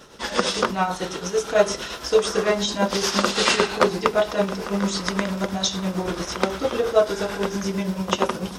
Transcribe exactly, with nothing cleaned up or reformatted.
пятнадцать. Взыскать с общества ограниченной ответственности в ходе Департамента по имущественно-земельным отношениям города Севастополя плату за вход с земельным участком